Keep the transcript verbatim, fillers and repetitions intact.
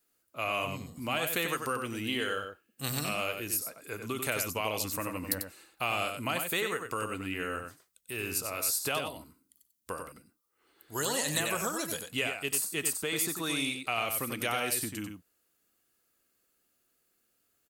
Um, my favorite bourbon of the year mm-hmm. uh, is uh, Luke has the bottles in front of him here. Uh, my favorite bourbon of the year is uh, Stellum bourbon. Really? I never yeah. heard of it. Yeah, it's it's basically uh, from the guys who do